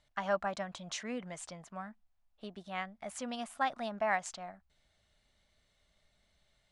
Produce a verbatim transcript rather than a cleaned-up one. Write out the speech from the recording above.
"I hope I don't intrude, Miss Dinsmore," he began, assuming a slightly embarrassed air.